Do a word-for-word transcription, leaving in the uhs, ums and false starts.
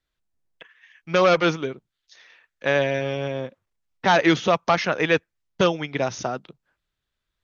Não é brasileiro. É, cara, eu sou apaixonado. Ele é tão engraçado.